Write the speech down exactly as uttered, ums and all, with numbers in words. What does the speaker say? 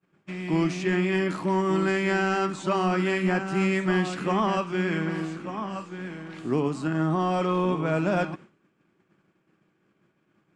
گوشه خونه همسایه یتیمش خوابه، روزه ها رو بلد